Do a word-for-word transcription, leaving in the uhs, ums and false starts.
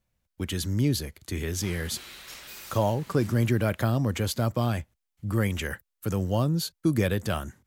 which is music to his ears. Call, click Grainger dot com, or just stop by. Grainger, for the ones who get it done.